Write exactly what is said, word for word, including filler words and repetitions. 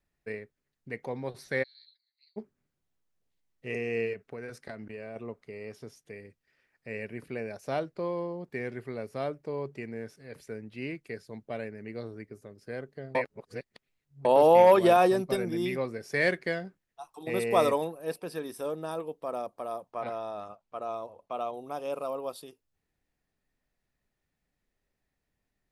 de, de cómo sea, eh, puedes cambiar lo que es este eh, rifle de asalto, tienes rifle de asalto, tienes F S M G, que son para enemigos así que están cerca. Oh, ya, ya entendí. Para enemigos de cerca. Como un eh, escuadrón especializado en algo para, para, para, para, para una guerra o algo así.